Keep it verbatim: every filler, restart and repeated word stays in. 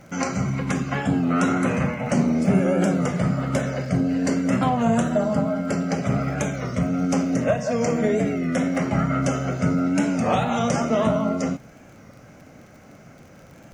That's okay.